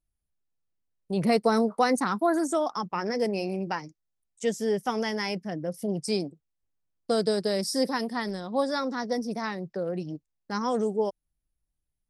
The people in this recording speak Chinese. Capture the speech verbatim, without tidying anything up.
你可以观观察，或者是说啊，把那个粘蝇板就是放在那一盆的附近，对对对，试看看呢，或是让它跟其他人隔离。然后如果